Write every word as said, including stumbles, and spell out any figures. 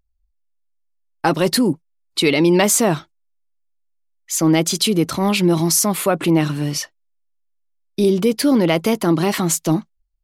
Après tout, tu es l'amie de ma sœur. Son attitude étrange me rend cent fois plus nerveuse. Il détourne la tête un bref instant,